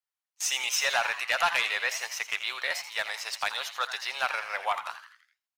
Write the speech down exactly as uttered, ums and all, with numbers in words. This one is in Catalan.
S'inicia la retirada gairebé sense queviures i amb els espanyols protegint la rereguarda.